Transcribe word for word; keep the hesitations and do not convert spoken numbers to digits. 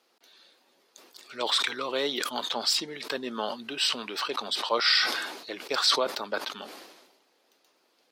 Lorsque l'oreille entend simultanément deux sons de fréquences proches, elle perçoit un battement.